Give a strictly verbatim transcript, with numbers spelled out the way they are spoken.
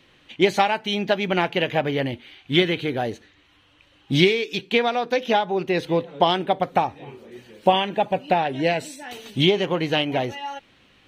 ये सारा तीन तवी बना के रखा है भैया ने। ये देखिए गाइस, ये इक्के वाला होता है, क्या बोलते हैं इसको, पान का पत्ता, पान का पत्ता। यस, ये देखो डिजाइन गाइस,